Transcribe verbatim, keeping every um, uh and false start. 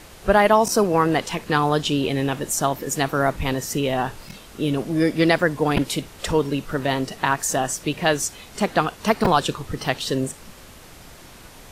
But I'd also warn that technology in and of itself is never a panacea. You know, you're, you're never going to totally prevent access, because techno- technological protections